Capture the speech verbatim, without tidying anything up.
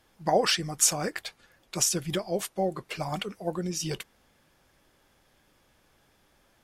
Bauschema zeigt, dass der Wiederaufbau geplant und organisiert